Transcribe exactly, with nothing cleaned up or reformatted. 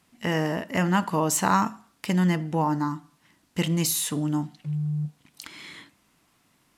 eh, è una cosa che non è buona per nessuno.